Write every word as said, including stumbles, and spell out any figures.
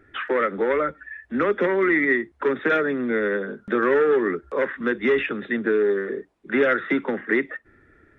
for Angola, not only concerning uh, the role of mediations in the D R C conflict,